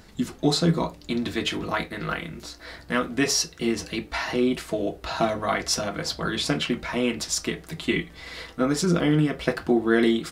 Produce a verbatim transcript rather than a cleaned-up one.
You've also got individual lightning lanes. Now this is a paid for per ride service where you're essentially paying to skip the queue. Now this is only applicable really